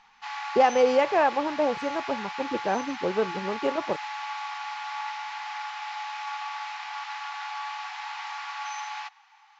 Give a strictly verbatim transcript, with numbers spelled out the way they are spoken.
Y a medida que vamos envejeciendo, pues más complicados nos volvemos. No entiendo por qué.